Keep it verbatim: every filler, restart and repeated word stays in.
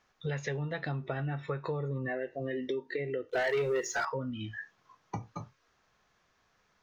La segunda campaña fue coordinada con el duque Lotario de Sajonia.